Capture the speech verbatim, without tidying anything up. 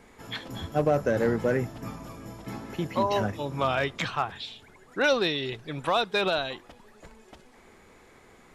How about that, everybody? Pee pee time. Oh my gosh. Really? In broad daylight.